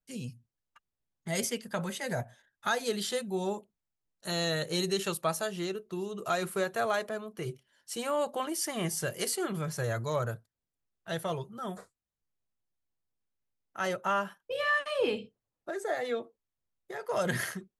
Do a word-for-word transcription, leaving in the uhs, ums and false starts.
Sim. É esse aí que acabou de chegar. Aí ele chegou, é, ele deixou os passageiros, tudo. Aí eu fui até lá e perguntei: Senhor, com licença, esse ônibus vai sair agora? Aí ele falou: Não. Aí eu, ah, aí? pois é, aí eu, e agora?